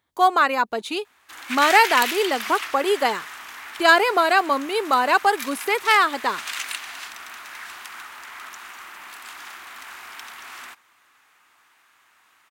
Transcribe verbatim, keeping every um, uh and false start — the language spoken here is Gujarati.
ધક્કો માર્યા પછી મારા દાદી લગભગ પડી ગયાં ત્યારે મારાં મમ્મી મારા પર ગુસ્સે થયાં હતાં.